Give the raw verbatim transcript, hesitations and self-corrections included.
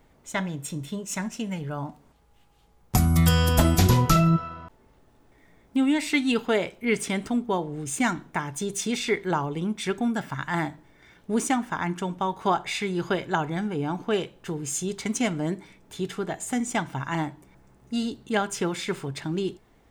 下面请听详细内容。纽约市议会日前通过五项打击歧视老龄职工的法案，五项法案中包括市议会老人委员会主席陈建文提出的三项法案：一、要求市府成立